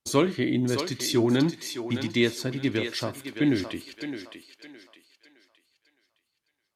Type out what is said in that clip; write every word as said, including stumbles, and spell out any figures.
solche Investitionen, die die derzeitige Wirtschaft benötigt.